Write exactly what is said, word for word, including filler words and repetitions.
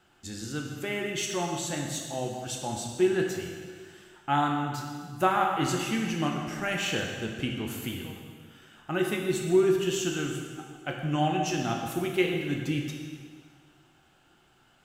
This is a very strong sense of responsibility, and that is a huge amount of pressure that people feel. And I think it's worth just sort of acknowledging that before we get into the detail.